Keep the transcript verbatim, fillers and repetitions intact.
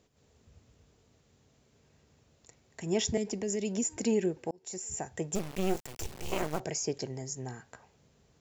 конечно я тебя зарегистрирую полчаса ты дебил ты теперь вопросительный знак